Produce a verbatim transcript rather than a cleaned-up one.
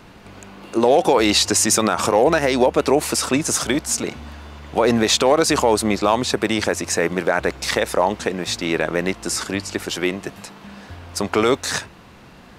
Logo ist, dass sie so eine Krone haben, oben drauf ein kleines Kreuzchen. Wo Investoren sich aus dem islamischen Bereich haben gesagt, wir werden keine Franken investieren, wenn nicht das Kreuzchen verschwindet. Zum Glück